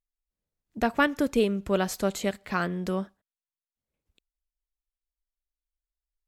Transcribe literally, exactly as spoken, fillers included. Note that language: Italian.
Da quanto tempo la sto cercando?